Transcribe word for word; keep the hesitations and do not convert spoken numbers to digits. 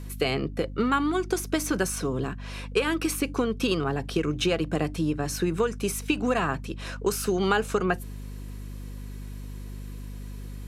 Stent, ma molto spesso da sola, e anche se continua la chirurgia riparativa sui volti sfigurati o su malformazioni